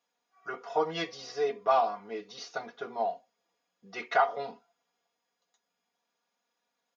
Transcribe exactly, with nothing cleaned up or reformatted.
Le premier disait bas mais distinctement: — Des carons!